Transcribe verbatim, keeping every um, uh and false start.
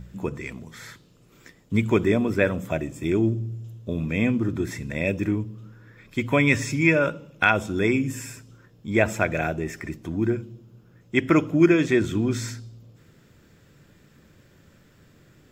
Nicodemos. Nicodemos era um fariseu, um membro do Sinédrio, que conhecia as leis e a Sagrada Escritura e procura Jesus